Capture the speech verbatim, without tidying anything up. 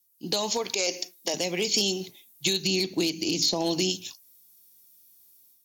don't forget that everything you deal with is only